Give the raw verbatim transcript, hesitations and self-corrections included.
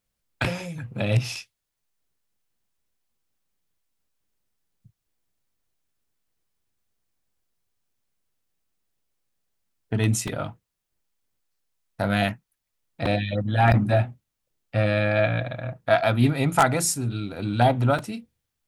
ماشي. فرنسي اه. تمام. آه، اللاعب ده آه، آه، ينفع جس اللاعب دلوقتي؟